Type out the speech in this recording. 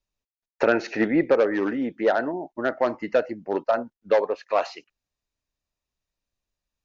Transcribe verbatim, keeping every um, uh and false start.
Transcriví per a violí i piano una quantitat important d'obres clàssiques.